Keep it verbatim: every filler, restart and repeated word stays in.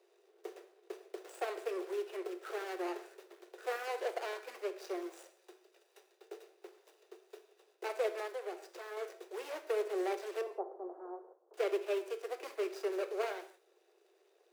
Something we can be proud of, proud of our convictions. At Edmond Rothschild, we have built a legendary investment house dedicated to the conviction that worth